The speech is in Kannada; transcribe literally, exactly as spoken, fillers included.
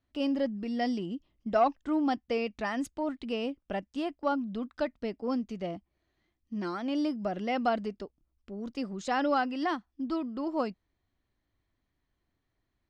ಕೇಂದ್ರದ್ ಬಿಲ್ಲಲ್ಲಿ ಡಾಕ್ಟ್ರು ಮತ್ತೆ ಟ್ರಾನ್ಸ್‌ಪೋರ್ಟ್‌ಗೆ ಪ್ರತ್ಯೇಕ್ವಾಗ್ ದುಡ್ಡ್ ಕಟ್ಬೇಕು ಅಂತಿದೆ. ನಾನಿಲ್ಲಿಗ್ ಬರ್ಲೇಬಾರ್ದಿತ್ತು, ಪೂರ್ತಿ ಹುಷಾರೂ ಆಗಿಲ್ಲ, ದುಡ್ಡೂ ಹೋಯ್ತು.